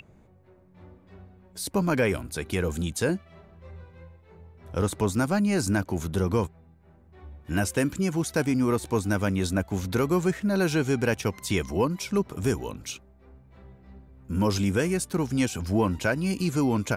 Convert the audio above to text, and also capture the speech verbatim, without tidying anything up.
Wspomagające kierownicę. Rozpoznawanie znaków drogowych. Następnie w ustawieniu rozpoznawanie znaków drogowych należy wybrać opcję Włącz lub Wyłącz. Możliwe jest również włączanie i wyłączanie